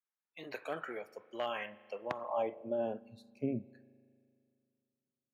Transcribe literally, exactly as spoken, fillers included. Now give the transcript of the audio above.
In the country of the blind, the one-eyed man is king.